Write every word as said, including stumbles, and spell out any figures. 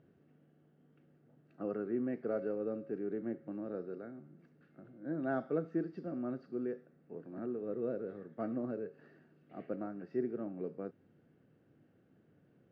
அவர் remake ராஜாவை தான் தெரியும், ரீமேக் பண்ணுவார். அதெல்லாம் நான் அப்போல்லாம் சிரிச்சுப்பேன் மனசுக்குள்ளேயே. ஒரு நாள் வருவார், அவர் பண்ணுவார். அப்போ நாங்கள் சிரிக்கிறோம் உங்களை பார்த்து.